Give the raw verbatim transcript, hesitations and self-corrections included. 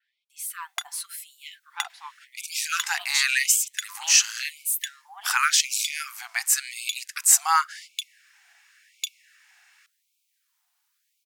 di Santa Sofia. נקראת אלס, לכיוון שכם, מחלה שהגיעה ובעצם התעצמה